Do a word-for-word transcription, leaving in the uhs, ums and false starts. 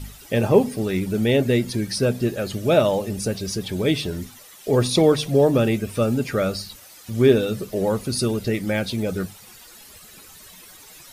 and hopefully the mandate to accept it as well in such a situation, or source more money to fund the trust with or facilitate matching other